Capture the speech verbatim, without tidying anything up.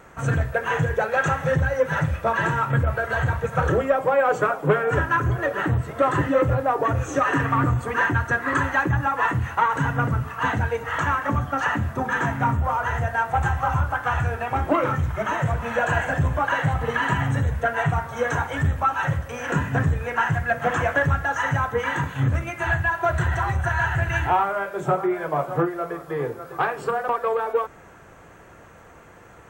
Select them niggas, y'all let them decide. Come on, me drop them like a pistol. We a fire shot, well. She got me a fella one shot. Them a run through ya, not tell me me a gala one. After the man, actually, now you must not shot. To me like a war, and then for that, the hunter can tell them a well. You know what me a like, to protect a bleed. Select them never care, if you want to eat. Them still them and them left from here, them mother say a beat. Bring it to the night, but you tell it to the feeling. Alright, Mister Beanie man, for real a big deal. I'm sure I don't know where I'm going.